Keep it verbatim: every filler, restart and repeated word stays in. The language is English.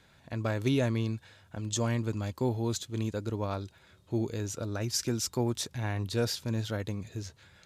And by we, I mean I'm joined with my co-host Vineet Agrawal, who is a life skills coach and just finished writing his